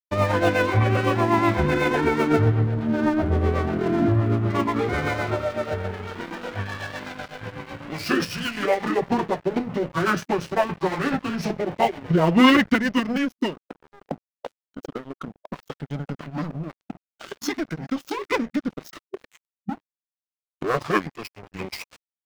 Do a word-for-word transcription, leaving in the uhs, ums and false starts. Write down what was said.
Cecilia, abre la puerta pronto, que esto es francamente insoportable. Ya voy, querido Ernesto. ¿Será lo que me pasa que viene de tu mano? Sigue, querido, sigue. ¿Qué te pasa? La gente es por Dios.